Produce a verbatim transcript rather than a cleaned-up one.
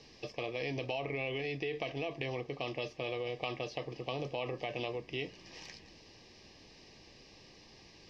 கலரில் இந்த பார்டர் இதே பேட்டர்னில் அப்படியே உங்களுக்கு கான்ட்ராஸ்ட் கலரில் கான்ட்ராஸ்ட்டாக கொடுத்துருப்பாங்க இந்த பார்டர் பேட்டர்னை ஒட்டி.